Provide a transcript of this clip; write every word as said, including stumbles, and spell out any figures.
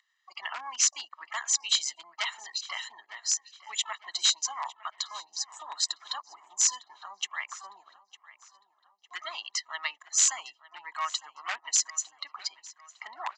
They can only speak with that species of indefinite definiteness, which mathematicians are, at times, forced to put up with in certain algebraic formulae. The date, I may thus say, in regard to the remoteness of its antiquity, cannot